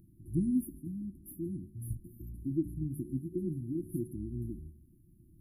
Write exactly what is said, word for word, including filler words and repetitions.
These are traits, which means that if you're going to be your person, you're going to get